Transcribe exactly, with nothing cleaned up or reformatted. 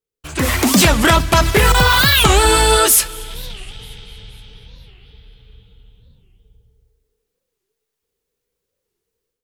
Европа плюс.